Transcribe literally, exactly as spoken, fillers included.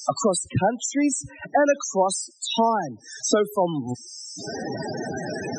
across countries, and across time. So from